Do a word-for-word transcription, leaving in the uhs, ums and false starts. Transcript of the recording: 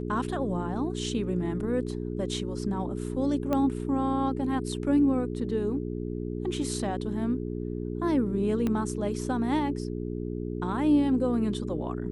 After a while, she remembered that she was now a fully grown frog and had spring work to do, and she said to him, "I really must lay some eggs. I am going into the water."